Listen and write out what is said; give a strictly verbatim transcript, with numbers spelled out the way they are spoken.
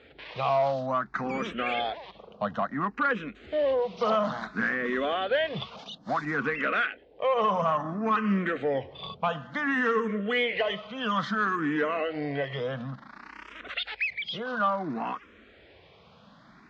No, of course not. I got you a present. Oh, Bert. There you are, then. What do you think of that? Oh, how wonderful. My very own wig, I feel so young again. You know what?